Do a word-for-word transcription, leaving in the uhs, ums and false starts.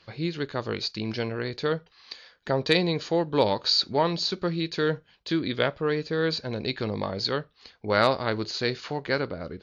a heat recovery steam generator containing four blocks, one superheater, two evaporators and an economizer, well, I would say forget about it.